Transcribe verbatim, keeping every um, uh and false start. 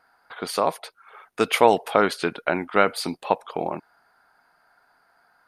Microsoft, the Troll posted and grabbed some popcorn.